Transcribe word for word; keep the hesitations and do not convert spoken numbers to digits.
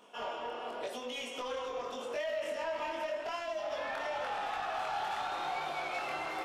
Es un día histórico porque ustedes se han manifestado.